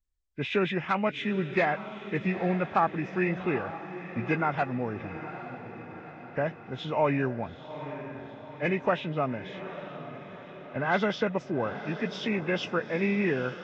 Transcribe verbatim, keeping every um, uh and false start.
Just shows you how much you would get if you owned the property free and clear. You did not have a mortgage on it. Okay? This is all year one. Any questions on this? And as I said before, you could see this for any year